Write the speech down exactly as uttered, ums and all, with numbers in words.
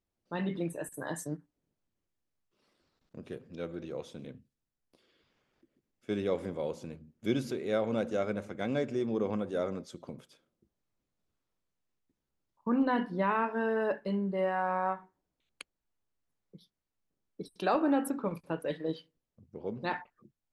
Mein Lieblingsessen essen. Okay, da würde ich auch so nehmen. Würde ich auf jeden Fall auch so nehmen. Würdest du eher hundert Jahre in der Vergangenheit leben oder hundert Jahre in der Zukunft? hundert Jahre in der, ich, ich glaube in der Zukunft tatsächlich. Warum? Ja.